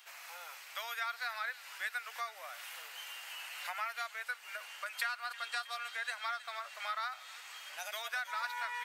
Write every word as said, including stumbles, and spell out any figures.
दो हजार से हमारे वेतन रुका हुआ है। हमारा जो वेतन पंचायत हमारे पंचायत वालों ने कह दिया हमारा तुम्हारा दो हजार लास्ट तक